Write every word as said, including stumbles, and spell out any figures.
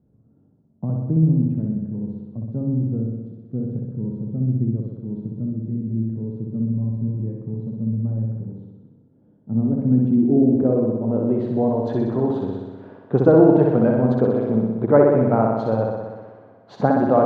I've been on the training course, I've done the Vertex course, I've done the V D O S course, I've done the D and B course, I've done the Martin Audio course, I've done the Mayer course. And I recommend you all go on at least one or two courses, because they're all different, everyone's got different. The great thing about uh, standardised